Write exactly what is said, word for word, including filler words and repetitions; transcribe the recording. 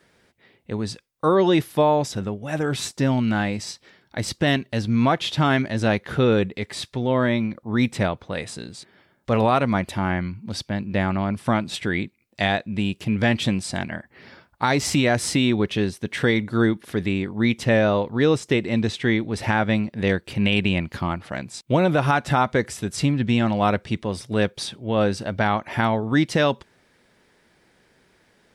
It was early fall, so the weather's still nice. I spent as much time as I could exploring retail places, but a lot of my time was spent down on Front Street at the convention center. I C S C, which is the trade group for the retail real estate industry, was having their Canadian conference. One of the hot topics that seemed to be on a lot of people's lips was about how retail